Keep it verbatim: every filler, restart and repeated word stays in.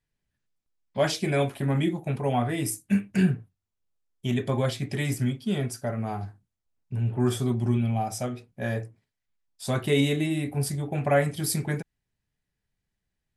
Eu acho que não, porque meu amigo comprou uma vez e ele pagou acho que três mil e quinhentos cara, na, num curso do Bruno lá, sabe? É. Só que aí ele conseguiu comprar entre os cinquenta